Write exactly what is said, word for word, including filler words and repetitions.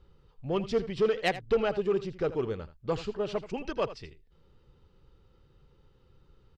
মঞ্চের পিছনে একদম এত জোরে চিৎকার করবে না, দর্শকরা সব শুনতে পাচ্ছে।